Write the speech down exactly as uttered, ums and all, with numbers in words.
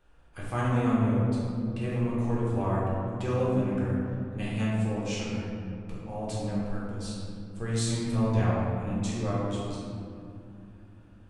I finally unyoked, gave him a quart of lard, a gill of vinegar, and a handful of sugar, but all to no purpose, for he soon fell down, and in two hours was